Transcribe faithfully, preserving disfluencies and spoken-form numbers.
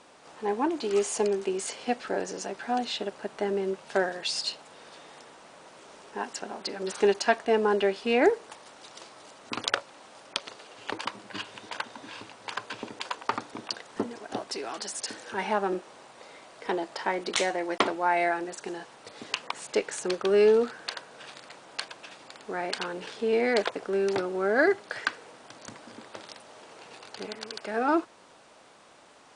And I wanted to use some of these hip roses. I probably should have put them in first. That's what I'll do. I'm just going to tuck them under here. I know what I'll do. I'll just, I have them kind of tied together with the wire. I'm just going to stick some glue right on here, if the glue will work. There we go.